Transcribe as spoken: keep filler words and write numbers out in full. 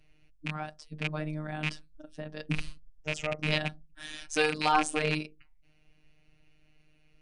Right, so you've been waiting around a fair bit. That's right. Yeah. So lastly,